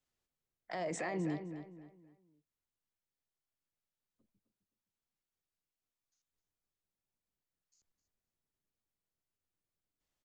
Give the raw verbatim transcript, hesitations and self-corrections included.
آه اسألني.